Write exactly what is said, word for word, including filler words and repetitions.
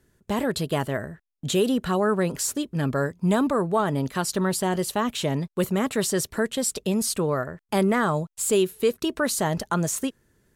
better together. J D Power ranks Sleep Number number one in customer satisfaction with mattresses purchased in-store. And now, save fifty percent on the Sleep...